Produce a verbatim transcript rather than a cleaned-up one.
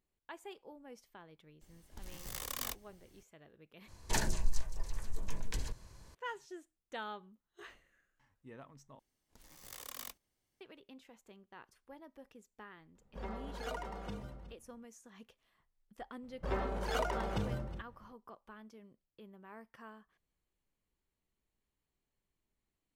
I say almost valid reasons. I mean, one that you said at the beginning. That's just dumb. Yeah, that one's not. It's really interesting that when a book is banned in Asia, it's almost like the underground, like when alcohol got banned in, in America.